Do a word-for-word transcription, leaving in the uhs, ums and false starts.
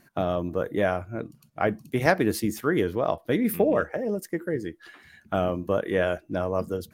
Um, but yeah, I'd be happy to see three as well, maybe four. Mm-hmm. Hey, let's get crazy. Um, but yeah, no, I love those